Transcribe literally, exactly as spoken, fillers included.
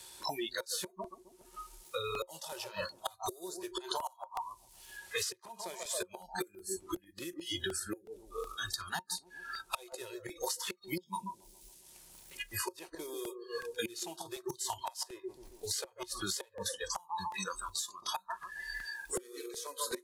communication euh, entre Algériens à cause des présents. Et c'est comme ça justement que le, que le débit de flot euh, Internet a été réduit au strict minimum. Il faut dire que les centres d'écoute sont passés au service de Z depuis la fin de Sonatrach. Les centres d'écoute